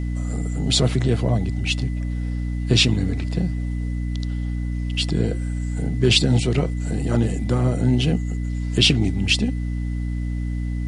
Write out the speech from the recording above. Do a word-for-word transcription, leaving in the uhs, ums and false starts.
misafirliğe falan gitmiştik. Eşimle birlikte. İşte beşten sonra, yani daha önce eşim gitmişti.